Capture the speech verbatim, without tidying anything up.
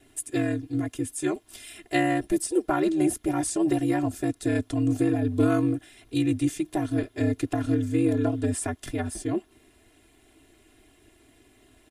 euh, ma question. Euh, peux-tu nous parler de l'inspiration derrière, en fait, euh, ton nouvel album et les défis que tu as re- euh, que tu as relevés euh, lors de sa création?